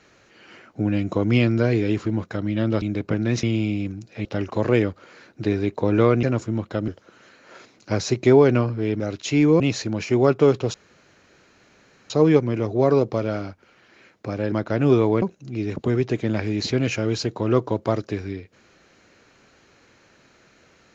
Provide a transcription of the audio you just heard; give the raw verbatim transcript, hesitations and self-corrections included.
una encomienda, y de ahí fuimos caminando a Independencia y hasta el correo. Desde Colonia nos fuimos caminando. Así que bueno, eh, me archivo. Buenísimo. Yo igual todos estos audios me los guardo para, para el macanudo, bueno, y después viste que en las ediciones yo a veces coloco partes de